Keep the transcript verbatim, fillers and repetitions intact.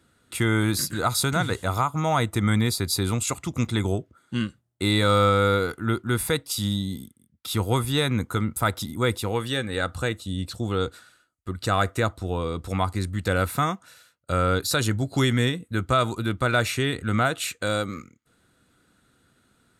que Arsenal a rarement a été mené cette saison, surtout contre les gros. Mm. Et euh, le, le fait qu'ils, qu'ils reviennent, comme, enfin, qu'ils, ouais, qu'ils reviennent et après qu'ils trouvent le, un peu le caractère pour, pour marquer ce but à la fin, euh, ça j'ai beaucoup aimé, de ne pas, de pas lâcher le match. Euh,